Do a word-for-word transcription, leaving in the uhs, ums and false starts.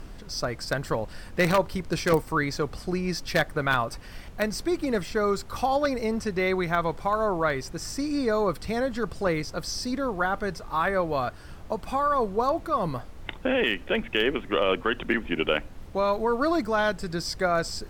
Psych Central. They help keep the show free, so please check them out. And speaking of shows, calling in today we have Opara Rice, the C E O of Tanager Place of Cedar Rapids, Iowa. Opara, welcome. Hey, thanks, Gabe. It's uh, great to be with you today. Well, we're really glad to discuss